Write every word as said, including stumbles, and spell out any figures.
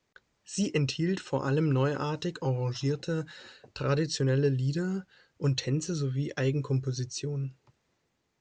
Sie enthielt vor allem neuartig arrangierte traditionelle Lieder und Tänze sowie Eigenkompositionen.